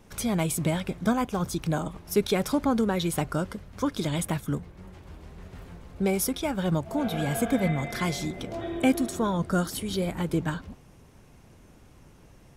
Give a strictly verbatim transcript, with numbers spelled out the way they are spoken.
un iceberg dans l'Atlantique Nord, ce qui a trop endommagé sa coque pour qu'il reste à flot. Mais ce qui a vraiment conduit à cet événement tragique est toutefois encore sujet à débat.